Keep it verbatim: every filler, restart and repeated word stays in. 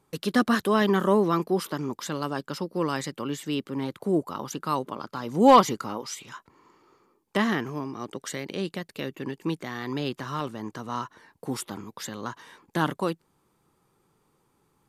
Kaikki tapahtui aina rouvan kustannuksella, vaikka sukulaiset olisi viipyneet kuukausikaupalla tai vuosikausia. Tähän huomautukseen ei kätkeytynyt mitään meitä halventavaa kustannuksella. Tarkoitti